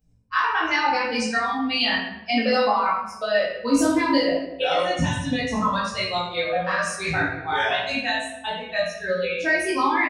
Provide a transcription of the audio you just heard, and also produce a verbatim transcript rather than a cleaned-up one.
I don't know how I got these grown men in bell bottoms, but we somehow did it. It is a testament to how much they love you and what a sweetheart you are. Yeah. I think that's I think that's truly Tracy Lawrence